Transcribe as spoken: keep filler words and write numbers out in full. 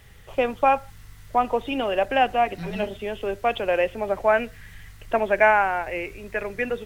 Genfap, Juan Cosino de La Plata, que también nos recibió en su despacho. Le agradecemos a Juan que estamos acá eh, interrumpiendo su